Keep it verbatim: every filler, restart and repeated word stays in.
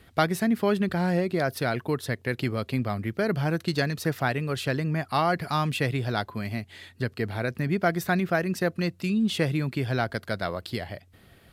पाकिस्तानी फौज ने कहा है कि आज से सियालकोट सेक्टर की वर्किंग बाउंड्री पर भारत की जानिब से फायरिंग और शेलिंग में आठ आम शहरी हलाक हुए हैं, जबकि भारत ने भी पाकिस्तानी फायरिंग से अपने तीन शहरियों की हलाकत का दावा किया है।